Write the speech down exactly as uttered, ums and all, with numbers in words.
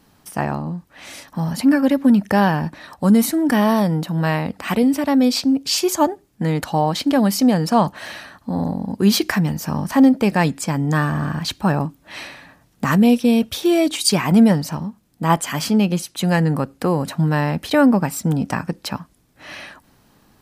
어요. 어, 생각을 해보니까 어느 순간 정말 다른 사람의 시, 시선을 더 신경을 쓰면서 어, 의식하면서 사는 때가 있지 않나 싶어요. 남에게 피해 주지 않으면서 나 자신에게 집중하는 것도 정말 필요한 것 같습니다. 그렇죠?